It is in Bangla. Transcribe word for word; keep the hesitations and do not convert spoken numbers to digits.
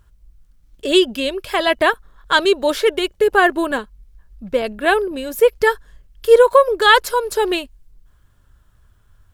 এই গেম খেলাটা আমি বসে দেখতে পারব না। ব্যাকগ্রাউন্ড মিউজিকটা কিরকম গা ছমছমে!